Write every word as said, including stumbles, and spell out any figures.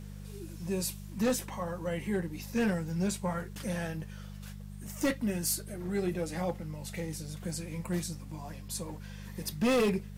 this this part right here to be thinner than this part, and thickness really does help in most cases because it increases the volume. So it's big